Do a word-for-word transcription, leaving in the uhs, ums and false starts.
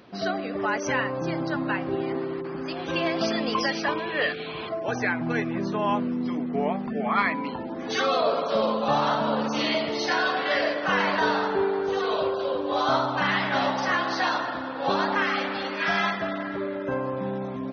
生于华夏，见证百年。今天是您的生日，我想对您说，祖国我爱你。祝祖国母亲生日快乐！祝祖国繁荣昌盛，国泰民安。